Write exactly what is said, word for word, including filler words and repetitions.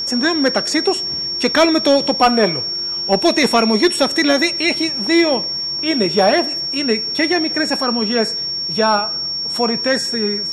συνδέουμε μεταξύ τους και κάνουμε το, το πανέλο. Οπότε η εφαρμογή τους αυτή δηλαδή έχει δύο, είναι, για, είναι και για μικρές εφαρμογές, για φορητές